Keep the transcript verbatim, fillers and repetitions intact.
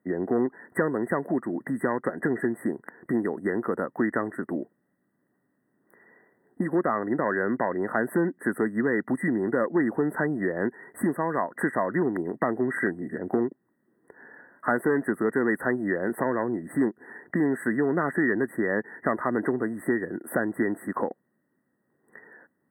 员工将能向雇主递交转正申请，并有严格的规章制度。一股党领导人宝林韩森指责一位不具名的未婚参议员性骚扰至少六名办公室女员工。韩森指责这位参议员骚扰女性，并使用纳税人的钱让他们中的一些人三缄其口。